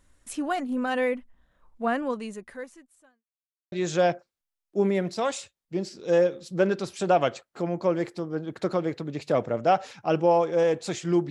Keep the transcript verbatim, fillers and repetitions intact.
As he went, he muttered, "When will these accursed sons..." Że umiem coś, więc e, będę to sprzedawać komukolwiek, kto, ktokolwiek to będzie chciał, prawda? Albo e, coś lubi.